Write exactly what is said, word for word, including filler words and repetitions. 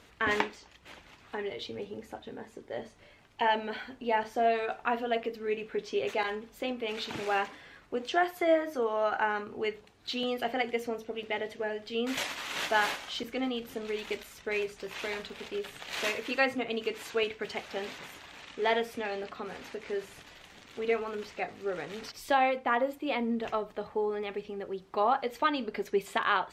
and I'm literally making such a mess of this. Um, yeah, so I feel like it's really pretty. Again, same thing, she can wear with dresses or um, with jeans. I feel like this one's probably better to wear with jeans, but she's going to need some really good sprays to spray on top of these. So if you guys know any good suede protectants, let us know in the comments, because we don't want them to get ruined. So that is the end of the haul and everything that we got. It's funny because we sat out